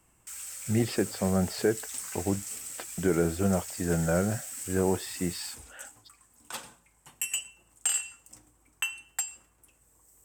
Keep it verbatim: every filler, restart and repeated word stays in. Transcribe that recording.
mille sept cent vingt-sept route de la Zone Artisanale, zéro six